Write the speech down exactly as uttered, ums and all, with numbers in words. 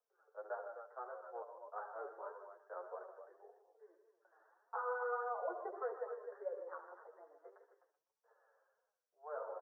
And that's kind of what I hope my music sounds like to people. Mm. Uh, what's your process for creating out something music? Well,